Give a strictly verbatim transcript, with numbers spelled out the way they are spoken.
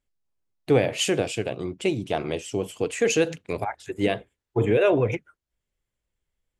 对，是的，是的，你这一点没说错，确实挺花时间。我觉得我是。